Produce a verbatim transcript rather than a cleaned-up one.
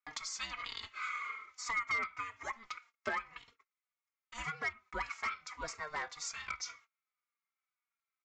to see me so that they wouldn't burn me. Even my boyfriend wasn't allowed to see it.